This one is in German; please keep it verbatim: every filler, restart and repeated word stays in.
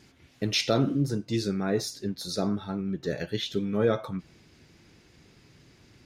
Entstanden sind diese meist in Zusammenhang mit der Errichtung neuer Komplexe.